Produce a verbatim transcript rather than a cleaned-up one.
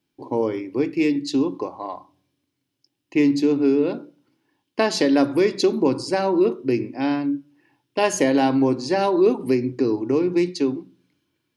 hồi với Thiên Chúa của họ. Thiên Chúa hứa, ta sẽ lập với chúng một giao ước bình an, ta sẽ làm một giao ước vĩnh cửu đối với chúng.